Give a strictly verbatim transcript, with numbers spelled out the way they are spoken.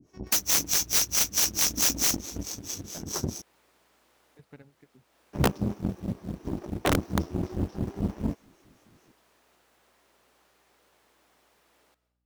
Esperemos que sí.